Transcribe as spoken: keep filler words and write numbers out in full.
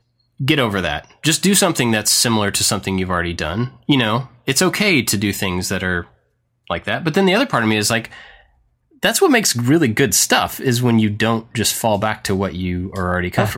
get over that. Just do something that's similar to something you've already done. You know, it's okay to do things that are like that. But then the other part of me is like, that's what makes really good stuff, is when you don't just fall back to what you are already comfortable